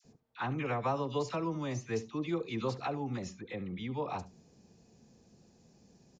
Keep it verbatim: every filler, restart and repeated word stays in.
Han grabado dos álbumes de estudio y dos álbumes en vivo hasta